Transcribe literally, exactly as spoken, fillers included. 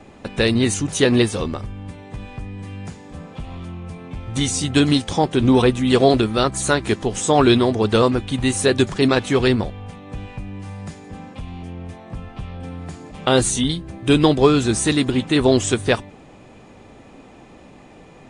Atteignent et soutiennent les hommes. D'ici deux mille trente, nous réduirons de vingt-cinq pour cent le nombre d'hommes qui décèdent prématurément. Ainsi, de nombreuses célébrités vont se faire